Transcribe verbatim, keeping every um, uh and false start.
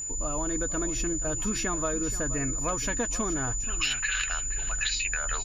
ئەوانەی بە تەمەنیشن تووشیان ڤایرۆسە دێن ڕەوشەکە چۆنە؟